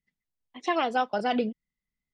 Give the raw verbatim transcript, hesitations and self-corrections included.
À, chắc là do có gia đình.